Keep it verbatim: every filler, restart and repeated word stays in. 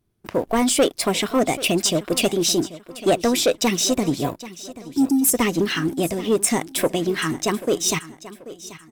普关税措施后的全球不确定性，也都是降息的理由。英四大银行也都预测储备银行将会下。